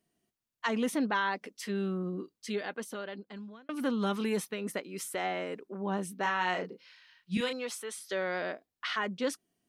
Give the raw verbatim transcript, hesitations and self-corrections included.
I listened back to to your episode, and, and one of the loveliest things that you said was that you and your sister had just